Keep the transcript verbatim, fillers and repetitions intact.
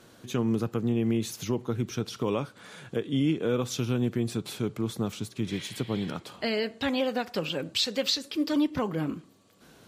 Zapewnienie miejsc w żłobkach i przedszkolach i rozszerzenie pięćset plus na wszystkie dzieci. Co pani na to? Panie redaktorze, przede wszystkim to nie program.